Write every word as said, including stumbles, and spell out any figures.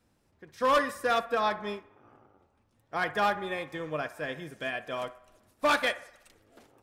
Control yourself, dog meat. Alright, dog meat ain't doing what I say. He's a bad dog. Fuck it!